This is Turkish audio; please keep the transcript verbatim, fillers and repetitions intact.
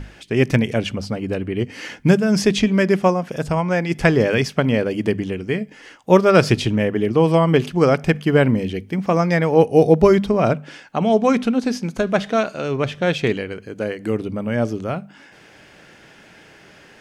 İşte yetenek yarışmasına gider biri. Neden seçilmedi falan. E tamam da yani İtalya'ya da İspanya'ya da gidebilirdi. Orada da seçilmeyebilirdi. O zaman belki bu kadar tepki vermeyecektim falan. Yani o, o, o boyutu var. Ama o boyutun ötesinde tabii başka başka şeyleri de gördüm ben o yazıda.